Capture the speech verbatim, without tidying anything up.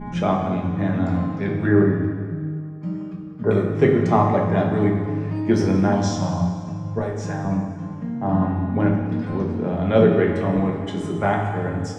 choppy, and uh, it really, the thicker top like that really gives it a nice, uh, bright sound. Um, when it, with uh, another great tone, which is the back here, and it's